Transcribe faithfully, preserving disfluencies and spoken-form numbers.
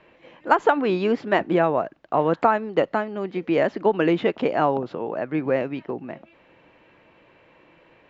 Last time we use map, yeah what? Our time that time no G P S, go Malaysia K L also everywhere we go map.